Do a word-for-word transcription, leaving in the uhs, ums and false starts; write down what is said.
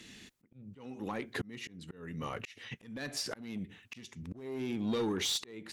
don't like commissions very much. And that's, I mean, just way lower stakes